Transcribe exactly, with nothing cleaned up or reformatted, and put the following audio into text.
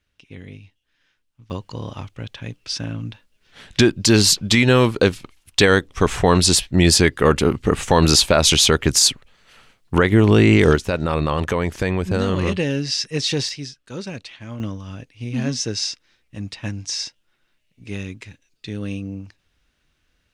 eerie vocal opera type sound. Do, does do you know if, if Derek performs this music or performs this Faster Circuits regularly, or is that not an ongoing thing with him? No, or? It is. It's just he goes out of town a lot. He mm-hmm. has this intense gig doing